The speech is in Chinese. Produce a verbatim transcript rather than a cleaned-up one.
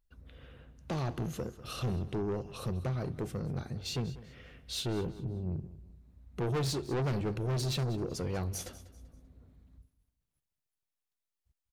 大部分很多很大一部分的男性是嗯不会是我感觉不会是像我这个样子的。